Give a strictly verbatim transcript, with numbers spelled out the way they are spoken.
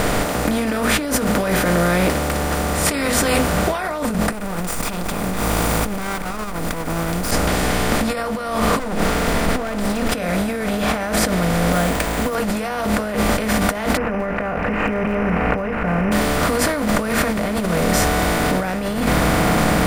You know she has a boyfriend, right? Seriously, why are all the good ones taken? Not all the good ones. Yeah, well, who? Why do you care? You already have someone you like. Well, yeah, but if that doesn't work out because she already has a boyfriend. Who's her boyfriend anyways? Remy?